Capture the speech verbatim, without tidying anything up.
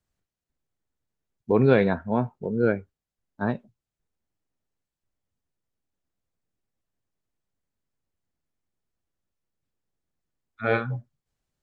Bốn người nhỉ, đúng không? Bốn người. Đấy. Ờ,